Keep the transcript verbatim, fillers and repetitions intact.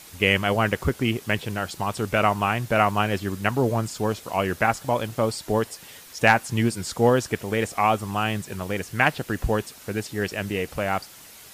game, I wanted to quickly mention our sponsor, BetOnline. BetOnline is your number one source for all your basketball info, sports, stats, news, and scores. Get the latest odds and lines and the latest matchup reports for this year's N B A playoffs